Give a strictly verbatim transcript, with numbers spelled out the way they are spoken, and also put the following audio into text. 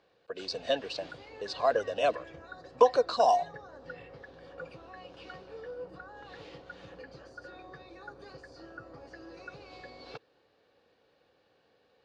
properties in Henderson is harder than ever. Book a call.